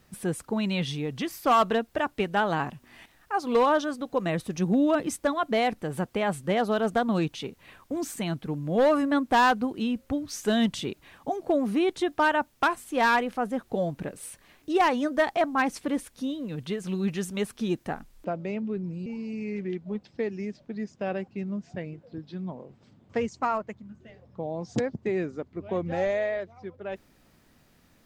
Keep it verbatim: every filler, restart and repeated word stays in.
com energia de sobra para pedalar. As lojas do comércio de rua estão abertas até às dez horas da noite. Um centro movimentado e pulsante. Um convite para passear e fazer compras. E ainda é mais fresquinho, diz Lourdes Mesquita. Está bem bonito e muito feliz por estar aqui no centro de novo. Fez falta aqui no centro? Com certeza, para o comércio, para...